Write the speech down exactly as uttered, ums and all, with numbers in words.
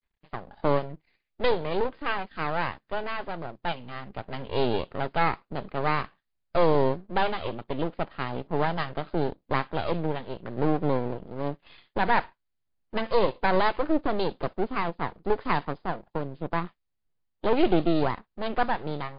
สองคนหนึ่งในลูกชายเขาอ่ะก็น่าจะเหมือนแต่งงานกับนางเอกแล้วก็เหมือนกับว่าเออได้นางเอกมาเป็นลูกสะใภ้เพราะว่านางก็คือรักและเอ็นดูนางเอกเป็นลูกเลยแล้วแบบนางเอกตอนแรกก็คือสนิทกับผู้ชายสองลูกชายเขาสองคนใช่ปะแล้วอยู่ดีๆอ่ะแม่งก็แบบมีนาง